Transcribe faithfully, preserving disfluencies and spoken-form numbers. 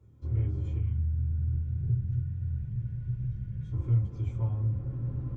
mäßig hier. So fünfzig fahren.